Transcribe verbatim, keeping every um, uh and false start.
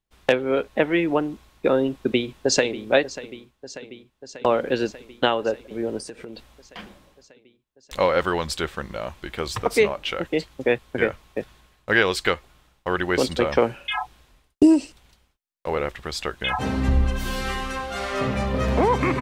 Every, everyone going to be the same, right? Or is it now that everyone is different? Oh, everyone's different now, because that's okay. not checked. Okay, okay, okay. Yeah. Okay, okay, let's go. Already wasting time. Sure. Oh wait, I have to press start game.